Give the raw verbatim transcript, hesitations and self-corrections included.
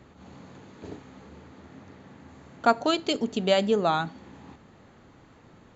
какой ты у тебя дела